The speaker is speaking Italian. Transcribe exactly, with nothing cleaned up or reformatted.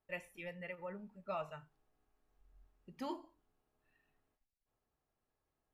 Potresti vendere qualunque cosa. E tu?